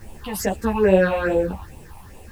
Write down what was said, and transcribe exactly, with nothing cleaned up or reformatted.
que certains le